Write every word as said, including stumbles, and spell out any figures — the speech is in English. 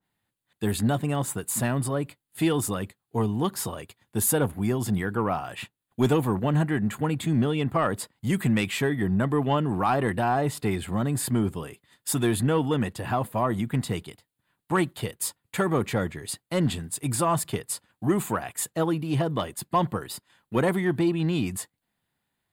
There's nothing else that sounds like, feels like, or looks like the set of wheels in your garage. With over one hundred twenty-two million parts, you can make sure your number one ride or die stays running smoothly, so there's no limit to how far you can take it. Brake kits, turbochargers, engines, exhaust kits, roof racks, L E D headlights, bumpers, whatever your baby needs,